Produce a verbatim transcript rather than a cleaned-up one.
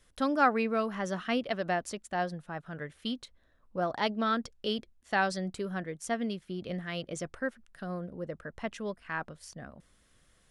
Tongariro has a height of about six thousand five hundred feet, while Egmont, eight thousand two hundred seventy feet in height, is a perfect cone with a perpetual cap of snow.